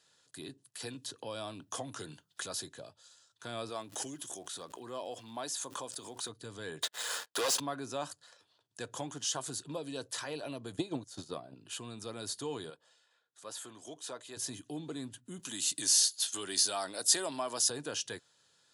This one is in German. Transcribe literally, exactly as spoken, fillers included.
geht, kennt euren Konken-Klassiker. Kann ja sagen, Kultrucksack oder auch meistverkaufte Rucksack der Welt. Du hast mal gesagt, der Konken schafft es immer wieder Teil einer Bewegung zu sein, schon in seiner Historie. Was für ein Rucksack jetzt nicht unbedingt üblich ist, würde ich sagen. Erzähl doch mal, was dahinter steckt.